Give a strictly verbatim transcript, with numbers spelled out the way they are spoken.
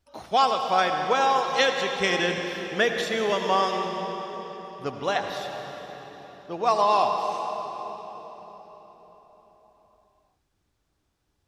Qualified, well-educated makes you among the blessed, the well-off.